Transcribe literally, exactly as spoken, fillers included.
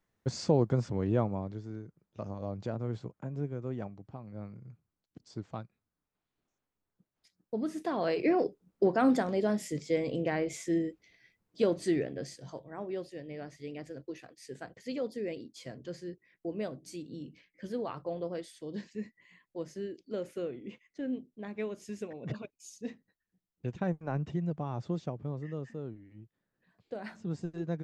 瘦的跟什么一样吗？就是老老人家都会说，哎，这个都养不胖这样子，吃饭。我不知道哎、欸，因为我我刚刚讲那段时间应该是幼稚园的时候，然后我幼稚园那段时间应该真的不喜欢吃饭，可是幼稚园以前就是我没有记忆，可是我阿公都会说，就是我是垃圾鱼，就是拿给我吃什么我都会吃。也太难听了吧！说小朋友是垃圾鱼，对啊，是不是那个